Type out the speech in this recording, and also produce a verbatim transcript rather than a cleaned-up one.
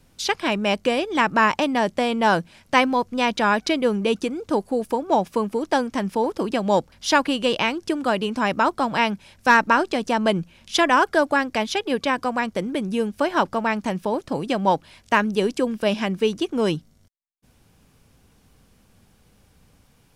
sát hại mẹ kế là bà en tê en tại một nhà trọ trên đường D chín thuộc khu phố một, phường Phú Tân, thành phố Thủ Dầu Một. Sau khi gây án, Chung gọi điện thoại báo công an và báo cho cha mình. Sau đó, cơ quan cảnh sát điều tra công an tỉnh Bình Dương phối hợp công an thành phố Thủ Dầu Một tạm giữ Chung về hành vi giết người.